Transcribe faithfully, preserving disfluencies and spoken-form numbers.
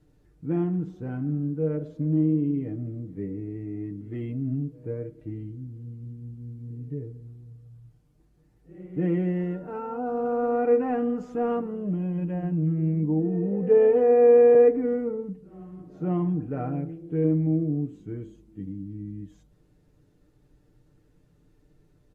Hvem sender sneen ved vintertide? Det er den samme, den gode Gud, som lærte Moses styr